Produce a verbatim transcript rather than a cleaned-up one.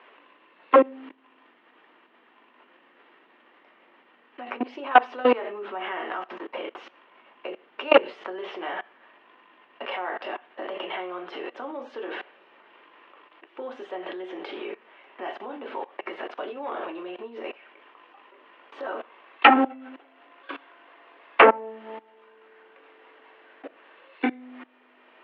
Now, can you see how slowly I move my hand after the pits? It gives the listener a character that they can hang on to. It's almost sort of forces them to listen to you. And that's wonderful, because that's what you want when you make music. So,